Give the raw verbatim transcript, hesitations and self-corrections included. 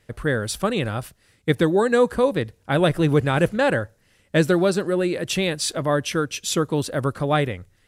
prayers. Funny enough, if there were no COVID, I likely would not have met her, as there wasn't really a chance of our church circles ever colliding.